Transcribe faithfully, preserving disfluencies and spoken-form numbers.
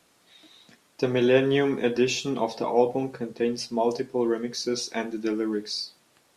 The Millennium edition of the album contains multiple remixes and the lyrics.